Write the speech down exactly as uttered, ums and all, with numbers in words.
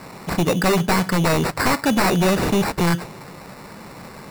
See, that goes back a ways. Talk about your sister